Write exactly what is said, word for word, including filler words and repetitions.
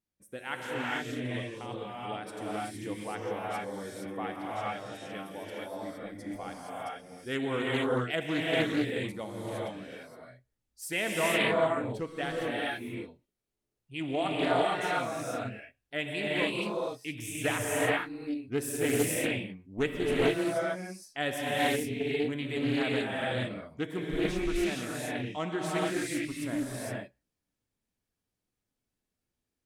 that actually actually on top of the last two last Joe Flacco five touchdowns, John Wall by three point two five. They were they were everything was going wrong. Sam Darnold took that to that field. He walked out on Sunday, and he looked exactly the same with his weapons as he did when he didn't have anything. The completion percentage under sixty-two percent.